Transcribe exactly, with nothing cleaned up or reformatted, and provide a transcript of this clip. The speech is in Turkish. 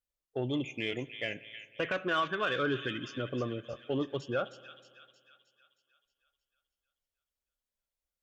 olduğunu düşünüyorum. Yani sakat M A P var ya, öyle söyleyeyim, ismini hatırlamıyorsam. Onu, o silah.